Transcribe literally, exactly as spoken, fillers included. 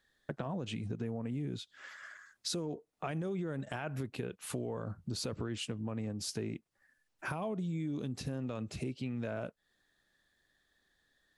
technology that they want to use. So I know you're an advocate for the separation of money and state. How do you intend on taking that